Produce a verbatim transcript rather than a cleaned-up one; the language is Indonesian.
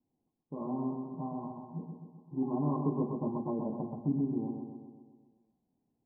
Soal eh, gimana waktu gue pertama kali datang ke sini nih ya.